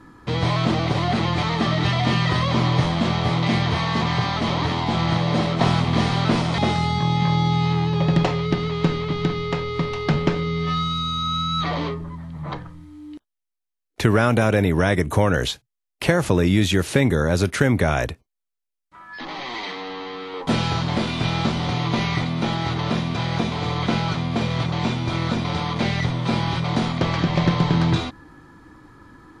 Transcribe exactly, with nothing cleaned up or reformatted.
To round out any ragged corners, carefully use your finger as a trim guide.